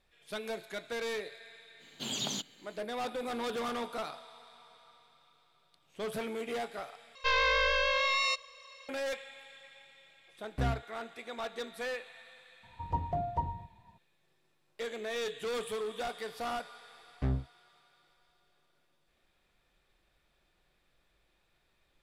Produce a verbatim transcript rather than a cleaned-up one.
संघर्ष करते रहे। मैं धन्यवाद दूंगा नौजवानों का, सोशल मीडिया का। एक संचार क्रांति के माध्यम से एक नए जोश और ऊर्जा के साथ